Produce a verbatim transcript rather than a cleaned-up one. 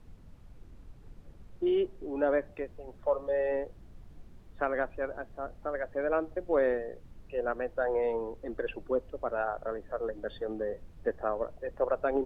Y una vez que ese informe salga hacia, salga hacia adelante, pues que la metan en, en presupuesto para realizar la inversión de, de, esta obra, de esta obra tan